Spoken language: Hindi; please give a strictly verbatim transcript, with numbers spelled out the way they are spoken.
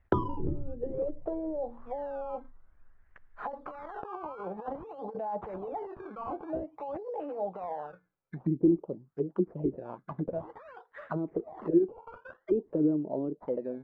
होना चाहिए ना, गाँव में कोई नहीं होगा। बिल्कुल बिल्कुल सही कहा। आप एक कदम और चढ़ गए।